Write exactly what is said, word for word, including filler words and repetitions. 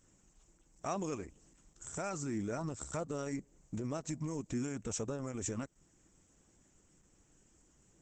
אמר לי, חזי לאן חדאי דמה תתנו, תראה את השדיים האלה שענק